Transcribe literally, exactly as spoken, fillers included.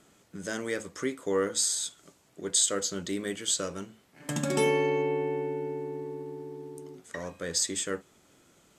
Then we have a pre-chorus, which starts in a D major seven, followed by a C sharp,